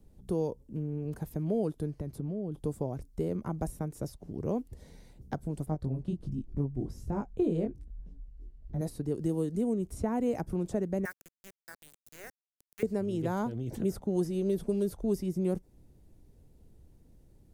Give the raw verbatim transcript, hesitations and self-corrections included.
un caffè molto intenso, molto forte, abbastanza scuro, appunto fatto con chicchi di robusta. E adesso devo, devo, devo iniziare a pronunciare bene anche vietnamita. vietnamita. Mi scusi, mi, mi scusi signor